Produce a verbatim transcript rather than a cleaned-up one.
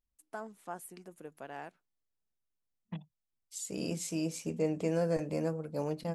tan fácil de preparar. Sí, sí, sí, te entiendo, te entiendo, porque muchas